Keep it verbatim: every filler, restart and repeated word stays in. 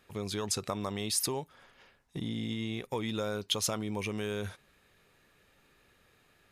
obowiązujące tam na miejscu i o ile czasami możemy